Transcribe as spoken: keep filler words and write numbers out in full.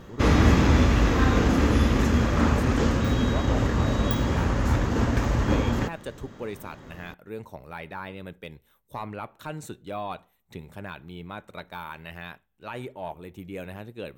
แทบจะทุกบริษัทนะฮะเรื่องของรายได้เนี่ยมันเป็นความลับขั้นสุดยอดถึงขนาดมีมาตรการนะฮะไล่ออกเลยทีเดียวนะฮะถ้าเกิด